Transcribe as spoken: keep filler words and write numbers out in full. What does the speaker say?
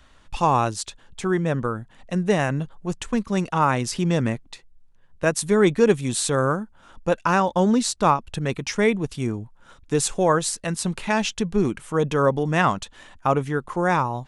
paused to remember, and then, with twinkling eyes, he mimicked, "That's very good of you, sir, but I'll only stop to make a trade with you, this horse and some cash to boot for a durable mount out of your corral."